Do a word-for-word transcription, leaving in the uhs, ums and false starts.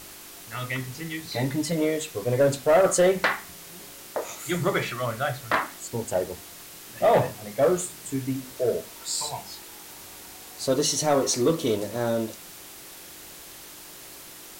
Now game continues. Game continues. We're going to go into priority. You're rubbish at rolling dice, man. Small table. Oh, and it goes to the orcs. Oh. So this is how it's looking, and